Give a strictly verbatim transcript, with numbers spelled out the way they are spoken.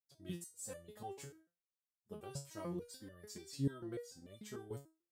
meets semi-culture. The best travel experiences here mix nature with